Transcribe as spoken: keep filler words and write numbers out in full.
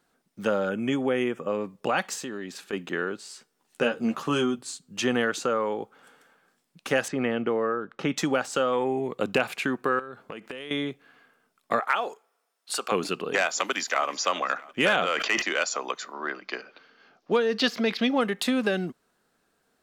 the new wave of Black Series figures that includes Jyn Erso, Cassian Andor, K two S O, a Death Trooper. Like, they are out, supposedly. Yeah, somebody's got them somewhere. Yeah. The K two S O looks really good. Well, it just makes me wonder, too, then,